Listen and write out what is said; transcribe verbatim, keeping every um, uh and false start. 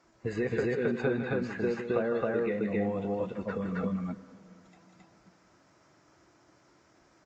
His efforts earned him his Player of the Game award of the tournament.